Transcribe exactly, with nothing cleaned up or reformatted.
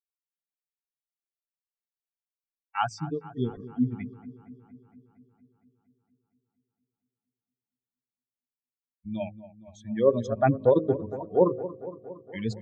Ácido clorhídrico. No, no, señor, no sea tan torpe, por favor. Yo les